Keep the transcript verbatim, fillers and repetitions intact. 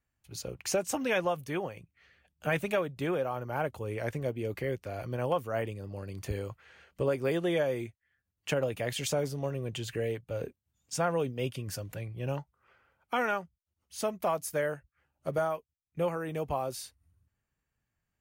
episode, because that's something I love doing. And I think I would do it automatically. I think I'd be okay with that. I mean, I love writing in the morning too, but like lately I try to like exercise in the morning, which is great, but it's not really making something, you know? I don't know. Some thoughts there about no hurry, no pause.